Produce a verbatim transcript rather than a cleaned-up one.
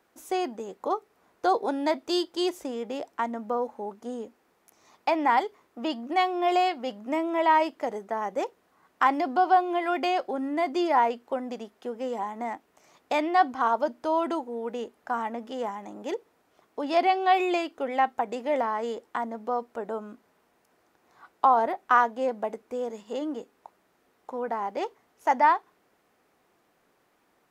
से देखो तो उन्नति की सीढ़ी अनुभव होगी. എന്നാൽ വിഘ്നങ്ങളെ വിഘ്നങ്ങളായി കരുതാതെ അനുഭവങ്ങളുടെ ഉന്നതിയായിക്കൊണ്ടിരിക്കുകയാണ് എന്ന ഭാവത്തോടുകൂടി കാണുകയാണെങ്കിൽ ഉയരങ്ങളിലേക്കുള്ള പടികളായി അനുഭവപ്പെടും. और आगे बढ़ते रहेंगे. കൂടാതെ സദാ